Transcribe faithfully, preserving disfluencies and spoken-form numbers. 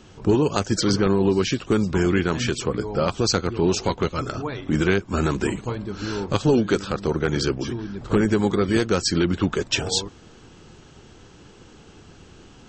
ბოლო ათი წლის განმავლობაში თქვენ ბევრი რამ შეცვალეთ და ახლა საქართველოს სხვა ქვეყანაა, ვიდრე მანამდე იყო. ახლა უკეთ ხართ ორგანიზებული. თქვენი დემოკრატია გაცილებით უკეთ ჩანს.